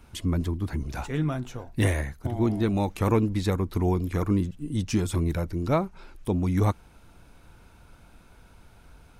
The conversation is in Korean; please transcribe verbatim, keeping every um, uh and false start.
십만 정도 됩니다. 제일 많죠. 예. 그리고 어. 이제 뭐 결혼 비자로 들어온 결혼 이주 여성이라든가 또 뭐 유학